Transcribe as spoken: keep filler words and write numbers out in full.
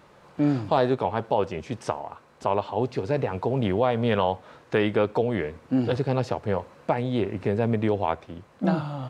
嗯，后来就赶快报警去找啊，找了好久，在两公里外面哦的一个公园，那、嗯、就看到小朋友半夜一个人在那边溜滑梯。那、嗯、